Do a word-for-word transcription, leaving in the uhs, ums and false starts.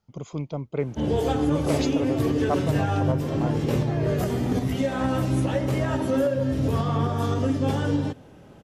Profunda empremta en un rastre desbordable en el treball de mai.